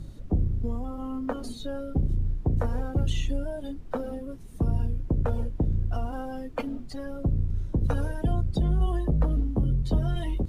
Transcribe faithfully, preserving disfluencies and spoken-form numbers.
warn myself that I shouldn't play with fire, but I can tell that I'll do it one more time.